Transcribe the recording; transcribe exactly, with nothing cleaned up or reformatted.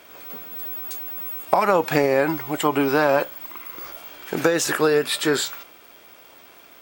auto pan, which will do that. And basically it's just